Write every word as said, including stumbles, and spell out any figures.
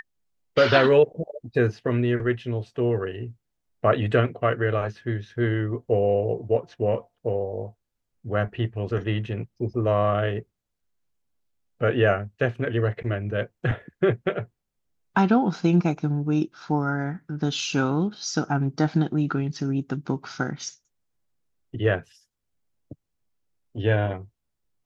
but they're all characters from the original story, but you don't quite realize who's who or what's what or where people's allegiances lie. But yeah, definitely recommend it. I don't think I can wait for the show, so I'm definitely going to read the book first. Yes. Yeah.